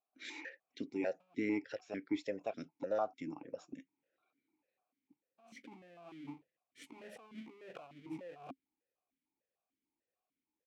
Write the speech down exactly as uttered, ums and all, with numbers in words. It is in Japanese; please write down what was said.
ちょっとやって活躍してみたかったなっていうのはありますね。